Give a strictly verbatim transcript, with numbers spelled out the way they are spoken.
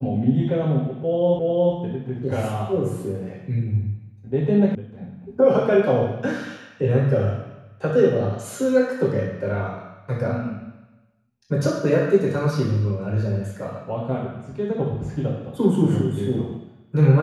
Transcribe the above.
もう右からもうポーポーって出てるから。そうですよね。うん。れいてんだけどれいてん。わかるかも。え、なんか、例えば数学とかやったら、なんか、うんまあ、ちょっとやってて楽しい部分あるじゃないですか。わかる。図形とか僕好きだった。そうそうそうそう。でも